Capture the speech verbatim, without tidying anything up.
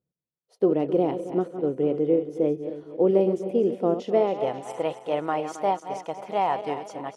Stora gräsmattor breder ut sig och längs tillfartsvägen sträcker majestätiska träd ut sina